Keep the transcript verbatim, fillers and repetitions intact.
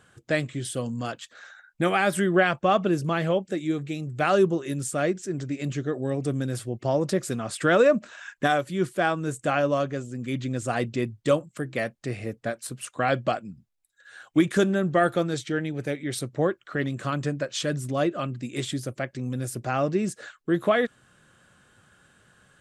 Thank you so much. Now, as we wrap up, it is my hope that you have gained valuable insights into the intricate world of municipal politics in Australia. Now, if you found this dialogue as engaging as I did, don't forget to hit that subscribe button. We couldn't embark on this journey without your support. Creating content that sheds light onto the issues affecting municipalities requires